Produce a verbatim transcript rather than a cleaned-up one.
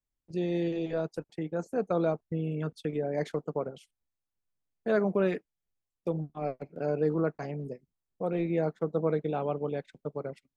যে আচ্ছা ঠিক আছে, তাহলে আপনি হচ্ছে গিয়া এক সপ্তাহ পরে আসুন, এরকম করে তোমার রেগুলার টাইম দেয়। পরে গিয়ে এক সপ্তাহ পরে গেলে আবার বলে এক সপ্তাহ পরে আসুন।